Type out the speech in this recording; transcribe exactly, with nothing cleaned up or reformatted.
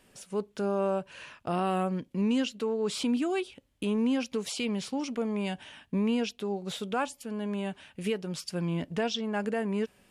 Вот э, э, между семьей и между всеми службами, между государственными ведомствами, даже иногда между